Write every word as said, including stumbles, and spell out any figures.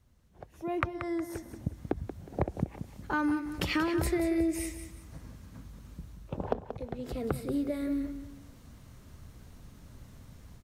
fridges, um, counters, if you can see them.